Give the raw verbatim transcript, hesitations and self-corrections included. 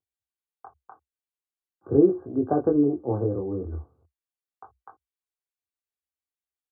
Chris gi Catherine ohero welo.